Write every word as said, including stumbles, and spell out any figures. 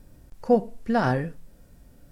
kopplar